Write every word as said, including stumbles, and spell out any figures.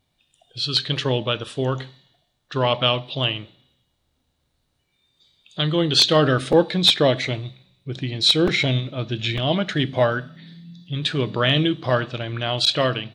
This is controlled by the fork dropout plane. I'm going to start our fork construction with the insertion of the geometry part into a brand new part that I'm now starting.